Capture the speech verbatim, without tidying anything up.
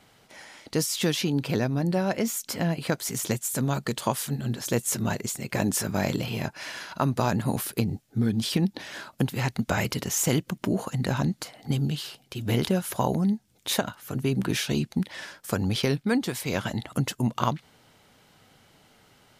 dass Georgine Kellermann da ist. Ich habe sie das letzte Mal getroffen und das letzte Mal ist eine ganze Weile her am Bahnhof in München. Und wir hatten beide dasselbe Buch in der Hand, nämlich Die Welt der Frauen. Tja, von wem geschrieben? Von Michael Müntefering und umarmt